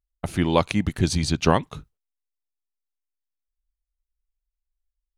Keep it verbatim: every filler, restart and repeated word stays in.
I feel lucky because he's a drunk.